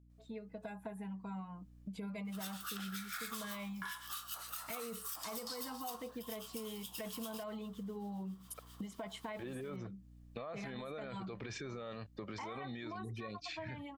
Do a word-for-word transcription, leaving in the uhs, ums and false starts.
que o que eu tava fazendo com a, de organizar as coisas, mas é isso. Aí depois eu volto aqui pra te, pra te mandar o link do, do Spotify. Beleza. Nossa, me manda mesmo, eu tô precisando. Tô precisando é, mesmo, gente.